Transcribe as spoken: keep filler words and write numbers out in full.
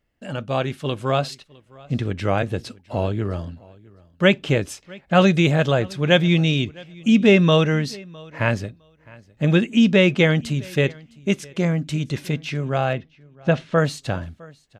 and a body full of rust into a drive that's all your own. Brake kits, L E D headlights, whatever you need, eBay Motors has it. And with eBay Guaranteed Fit, it's guaranteed to fit your ride the first time.